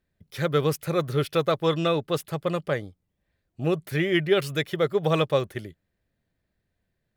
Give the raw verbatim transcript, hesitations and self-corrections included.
ଶିକ୍ଷା ବ୍ୟବସ୍ଥାର ଧୃଷ୍ଟତାପୂର୍ଣ୍ଣ ଉପସ୍ଥାପନ ପାଇଁ ମୁଁ "ଥ୍ରୀ ଇଡିୟଟ୍ସ" ଦେଖିବାକୁ ଭଲ ପାଉଥିଲି।